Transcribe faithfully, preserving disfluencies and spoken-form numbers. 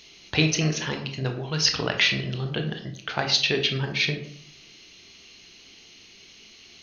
Paintings hang in the Wallace Collection in London and Christchurch Mansion.